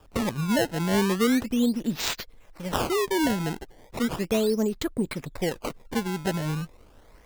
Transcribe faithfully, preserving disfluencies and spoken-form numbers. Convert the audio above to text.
I have never known the wind to be in the east for a single moment since the day when he took me to the port to read the moon.